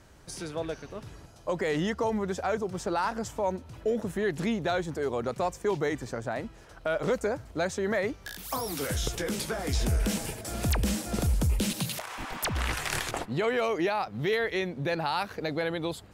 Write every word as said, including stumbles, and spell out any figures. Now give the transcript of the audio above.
Dus het is wel lekker, toch? Oké, okay, hier komen we dus uit op een salaris van ongeveer drieduizend euro. Dat dat veel beter zou zijn. Uh, Rutte, luister je mee? Anders stemt wijze. Jojo, ja, weer in Den Haag. En ik ben inmiddels